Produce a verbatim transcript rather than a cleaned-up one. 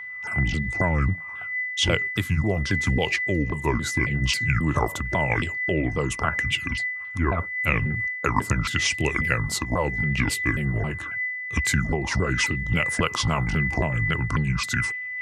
Amazon Prime. So if you wanted to watch all of those things, you would have to buy all of those packages. Yeah. And everything's just split again, so rather than just doing like a two-horse race with Netflix and Amazon Prime that we've been used to